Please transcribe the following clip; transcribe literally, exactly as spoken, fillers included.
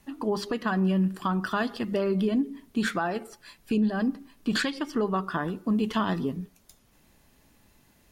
Großbritannien, Frankreich, Belgien, die Schweiz, Finnland, die Tschechoslowakei und Italien.